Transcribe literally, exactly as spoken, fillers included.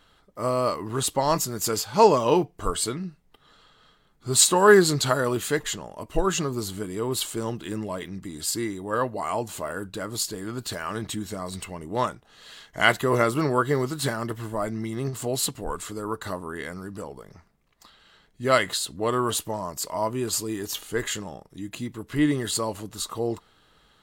uh, response, and it says, "Hello, person. The story is entirely fictional. A portion of this video was filmed in Lytton, B C, where a wildfire devastated the town in two thousand twenty-one. ATCO has been working with the town to provide meaningful support for their recovery and rebuilding." Yikes, what a response. Obviously, it's fictional. You keep repeating yourself with this cold...